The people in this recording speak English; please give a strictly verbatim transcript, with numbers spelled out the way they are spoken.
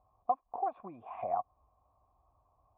Of course we have.